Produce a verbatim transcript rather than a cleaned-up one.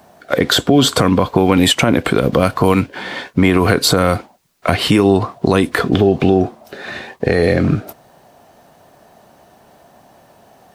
exposed turnbuckle. When he's trying to put that back on, Miro hits a, a heel-like low blow. Um,